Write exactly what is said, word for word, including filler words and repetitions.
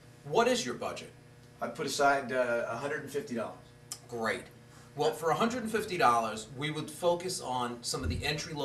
What is your budget? I put aside uh, one hundred fifty dollars. Great. Well, for one hundred fifty dollars, we would focus on some of the entry-level